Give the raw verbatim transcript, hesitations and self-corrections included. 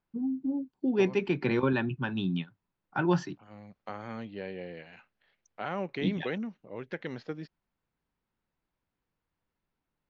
Un, un juguete que creó la misma niña. Algo así. Ah, ah, ya, ya, ya. Ah, ok, Y ya. bueno, ahorita que me estás diciendo,